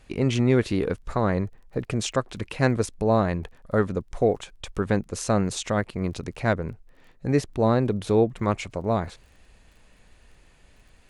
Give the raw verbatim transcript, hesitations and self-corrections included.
The ingenuity of Pine had constructed a canvas blind over the port to prevent the sun striking into the cabin, and this blind absorbed much of the light.